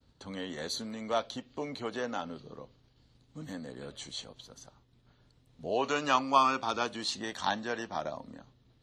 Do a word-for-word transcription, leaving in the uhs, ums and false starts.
통해 예수님과 기쁜 교제 나누도록 은혜 내려 주시옵소서. 모든 영광을 받아주시기 간절히 바라오며